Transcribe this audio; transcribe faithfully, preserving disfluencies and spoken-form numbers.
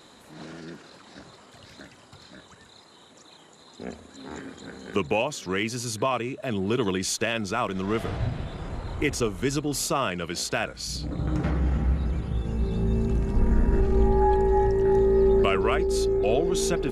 The boss raises his body and literally stands out in the river. It's a visible sign of his status. By rights, all receptive